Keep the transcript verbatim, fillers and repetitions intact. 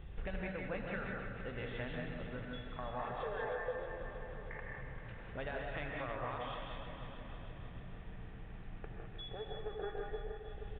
It's going to be the winter edition of this car wash. My dad's paying for our wash.